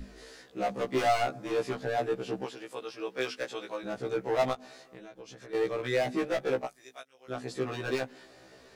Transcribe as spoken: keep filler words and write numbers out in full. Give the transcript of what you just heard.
la propia Dirección General de Presupuestos y Fondos Europeos, que ha hecho de coordinación del programa en la Consejería de Economía y Hacienda, pero participan luego en la gestión ordinaria